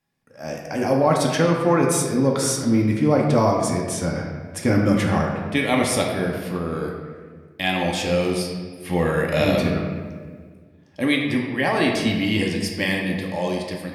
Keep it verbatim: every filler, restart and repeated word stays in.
I, I watched the trailer for it. It's it looks. I mean, if you like dogs, it's uh, it's gonna melt your heart. Dude, I'm a sucker for animal shows. For um, me too. I mean, the reality T V has expanded into all these different